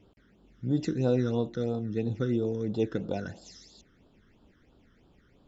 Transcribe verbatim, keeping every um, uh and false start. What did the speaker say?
Richard Harry Holton, Jennifer Yeo, Jacob Ballas.